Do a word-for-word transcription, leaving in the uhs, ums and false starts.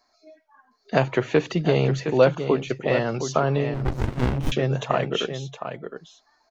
After fifty games, he left for Japan, signing with the Hanshin Tigers.